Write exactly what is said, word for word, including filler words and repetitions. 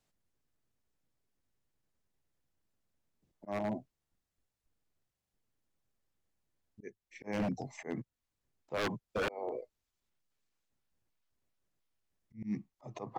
اه، فهمت فهمت. طب. مم. طب